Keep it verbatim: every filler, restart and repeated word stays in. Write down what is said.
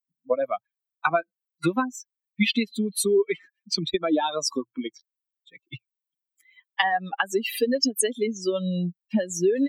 whatever. Aber sowas, wie stehst du zu zum Thema Jahresrückblick, Jackie? Ähm, also ich finde tatsächlich so ein persönliches